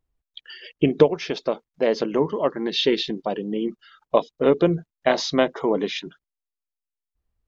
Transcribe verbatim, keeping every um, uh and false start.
In Dorchester there is a local organization by the name of Urban Asthma Coalition.